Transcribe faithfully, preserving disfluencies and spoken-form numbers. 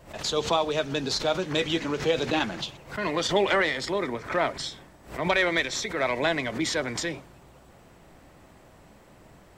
And so far, we haven't been discovered. Maybe you can repair the damage. Colonel, this whole area is loaded with Krauts. Nobody ever made a secret out of landing a B seventeen.